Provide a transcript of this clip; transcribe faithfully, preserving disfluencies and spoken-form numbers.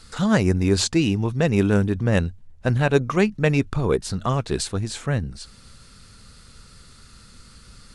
high in the esteem of many learned men, and had a great many poets and artists for his friends.